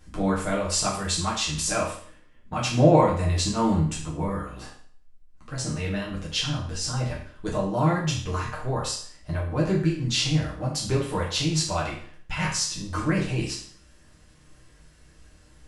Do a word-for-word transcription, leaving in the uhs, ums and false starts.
The poor fellow suffers much himself, much more than is known to the world." Presently a man with a child beside him, with a large black horse and a weather-beaten chair once built for a chaise body, passed in great haste.